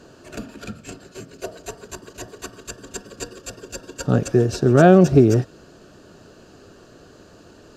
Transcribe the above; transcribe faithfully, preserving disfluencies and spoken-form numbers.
like this around here.